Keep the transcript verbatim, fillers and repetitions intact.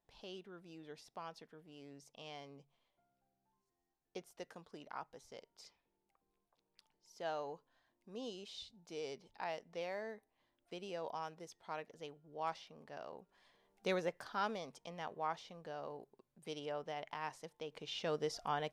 paid reviews or sponsored reviews, and it's the complete opposite. So Miche did uh, their video on this product is a wash and go. There was a comment in that wash and go video that asked if they could show this on a